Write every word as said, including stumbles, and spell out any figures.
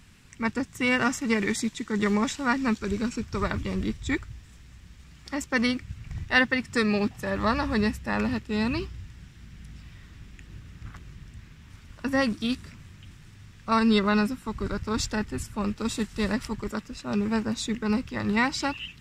mert a cél az, hogy erősítsük a gyomorsavát, nem pedig az, hogy tovább gyengítsük. Ez pedig, erre pedig több módszer van, ahogy ezt el lehet érni. Az egyik, a, nyilván az a fokozatos, tehát ez fontos, hogy tényleg fokozatosan vezessük be neki a nyílását.